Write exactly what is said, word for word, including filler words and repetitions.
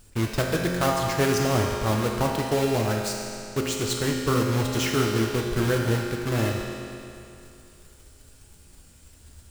He attempted to concentrate his mind upon the plentiful lives which this great bird most assuredly would permit him to command.